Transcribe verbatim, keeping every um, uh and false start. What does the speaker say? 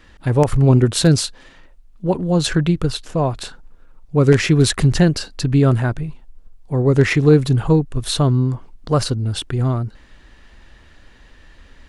I've often wondered since, what was her deepest thought, whether she was content to be unhappy, or whether she lived in hope of some blessedness beyond.